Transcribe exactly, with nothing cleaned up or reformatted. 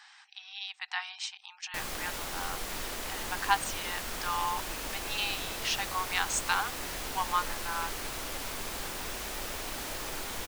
i wydaje się im, że jak pojadą na wakacje do mniejszego miasta, łamane na